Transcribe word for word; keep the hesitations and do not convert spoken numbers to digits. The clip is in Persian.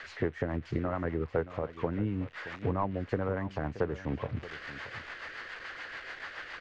سابسکریپشن که اینا هم اگه بخوای کات کنی اونا هم ممکنه برن کنسلشون کنی.